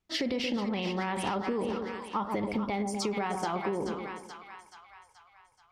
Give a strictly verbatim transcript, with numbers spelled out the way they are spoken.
Traditional name Ras Al Ghul, often condensed to Ras Al Ghul.